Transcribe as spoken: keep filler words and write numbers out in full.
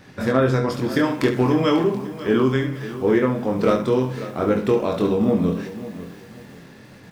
Nacionales da Construcción que por un euro eluden ou ir a un contrato aberto a todo o mundo.